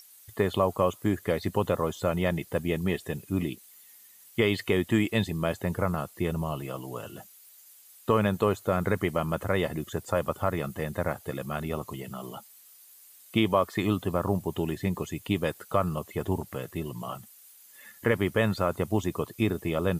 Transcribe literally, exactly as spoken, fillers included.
Yhteislaukaus pyyhkäisi poteroissaan jännittävien miesten yli ja iskeytyi ensimmäisten granaattien maalialueelle. Toinen toistaan repivämmät räjähdykset saivat harjanteen tärähtelemään jalkojen alla. Kiivaaksi yltyvä rumputuli sinkosi kivet, kannot ja turpeet ilmaan. Repi pensaat ja pusikot irti ja lensi